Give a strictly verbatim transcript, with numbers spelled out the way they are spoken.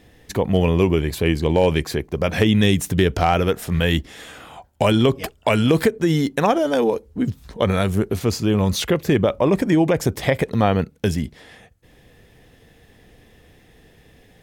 He's got more than a little bit of X Factor. He's got a lot of X Factor, but he needs to be a part of it for me. I look, yep. I look at the, and I don't know what we've, I don't know if this is even on script here, but I look at the All Blacks attack at the moment, Izzy.